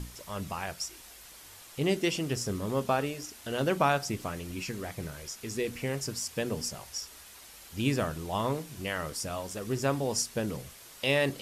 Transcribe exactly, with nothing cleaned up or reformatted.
on biopsy. In addition to psammoma bodies, another biopsy finding you should recognize is the appearance of spindle cells. These are long, narrow cells that resemble a spindle, and